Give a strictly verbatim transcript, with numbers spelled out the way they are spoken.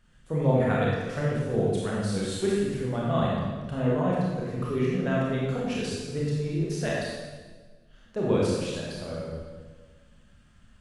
From long habit, the train of thoughts ran so swiftly through my mind that I arrived at the conclusion without being conscious of intermediate steps. There were such steps, however.